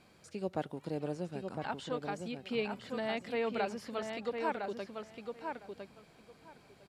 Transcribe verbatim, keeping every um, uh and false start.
Parku Krajobrazowego. A przy okazji piękne krajobrazy Suwalskiego Parku. Tak.